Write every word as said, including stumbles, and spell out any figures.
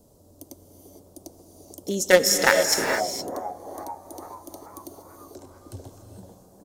These don't stack together.